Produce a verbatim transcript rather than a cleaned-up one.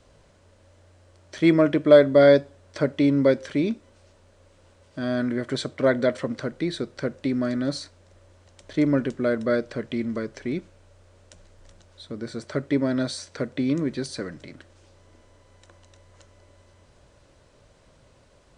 three multiplied by thirteen by three, and we have to subtract that from thirty, so thirty minus three multiplied by thirteen by three, so this is thirty minus thirteen, which is seventeen.